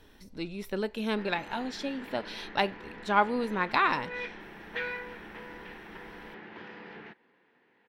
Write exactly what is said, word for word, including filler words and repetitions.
They used to look at him and be like, oh shit, so like Ja Rule is my guy.